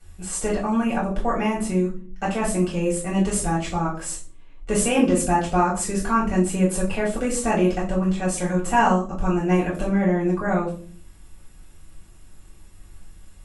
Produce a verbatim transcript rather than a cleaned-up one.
consisted only of a portmanteau, a dressing-case, and a dispatch-box. The same dispatch-box whose contents he had so carefully studied at the Winchester Hotel upon the night of the murder in the Grove.